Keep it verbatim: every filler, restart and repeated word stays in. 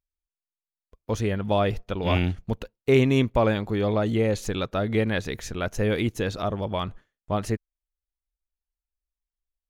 osien vaihtelua, mm. mutta ei niin paljon kuin jollain Jeesillä tai Genesiksellä, että se ei ole itseisarvo, vaan, vaan sit